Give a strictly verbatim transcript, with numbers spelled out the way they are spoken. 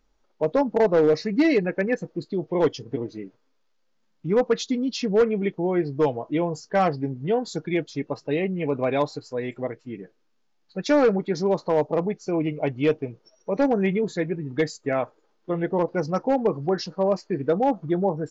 Потом продал лошадей и, наконец, отпустил прочих друзей. Его почти ничего не влекло из дома, и он с каждым днем все крепче и постояннее водворялся в своей квартире. Сначала ему тяжело стало пробыть целый день одетым, потом он ленился обедать в гостях, кроме коротко знакомых, больше холостых домов, где можно